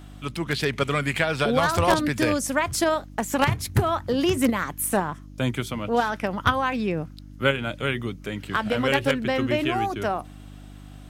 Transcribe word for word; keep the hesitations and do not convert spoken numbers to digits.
Tu che sei padrone di casa, il nostro ospite. Welcome to Srečko, Srečko Lisinec. Thank you so much. Welcome. How are you? Very nice, very good, thank you. Abbiamo I'm dato il benvenuto.